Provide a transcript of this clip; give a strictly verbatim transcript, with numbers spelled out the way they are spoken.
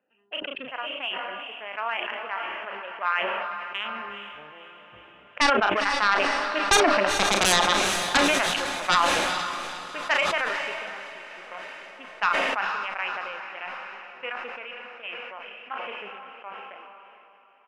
E che ci sarà sempre un supereroe a tirare fuori dai guai. Caro Babbo Natale, quest'anno c'è lo stesso problema, almeno ci ho provato. Questa lettera l'ho scritta in anticipo, chissà quanti ne avrai da leggere. Spero che ti arrivi in tempo, ma se così non fosse.